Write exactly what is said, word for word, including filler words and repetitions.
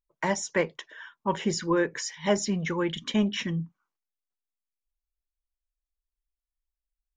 aspect of his works has enjoyed attention.